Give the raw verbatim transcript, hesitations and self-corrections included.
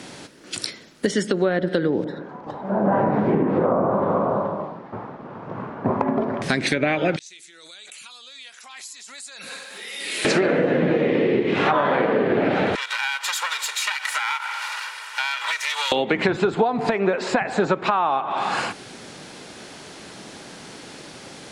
This is the word of the Lord. Thank you for that. Let me see if you're awake. Hallelujah, Christ is risen. It's risen. Hallelujah. I just wanted to check that uh, with you all, because there's one thing that sets us apart